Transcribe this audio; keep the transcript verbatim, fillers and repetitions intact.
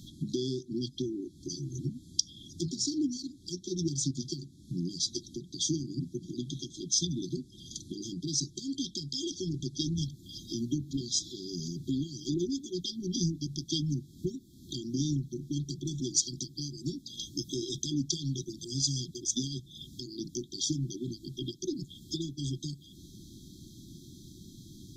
de nuestro rango, ¿no? En tercer lugar, hay que diversificar las exportaciones, ¿no?, por políticas flexibles, ¿no?, de las empresas, tanto estatales como pequeñas industrias eh, privadas. El gobierno como tal no dijo que es pequeño, ¿no?, también por cuenta propia en Santa Clara, ¿no?, y que está luchando contra esas adversidades para la importación de buenas materias primas. Creo que eso está